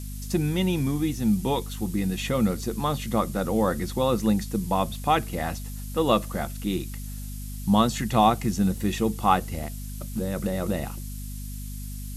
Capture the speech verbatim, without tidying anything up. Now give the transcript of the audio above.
To many movies and books will be in the show notes at monster talk dot org, as well as links to Bob's podcast, The Lovecraft Geek. Monster Talk is an official podcast. Blah, blah, blah.